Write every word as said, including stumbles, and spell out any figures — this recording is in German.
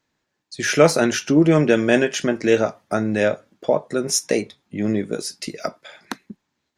Sie schloss ein Studium der Managementlehre an der Portland State University ab.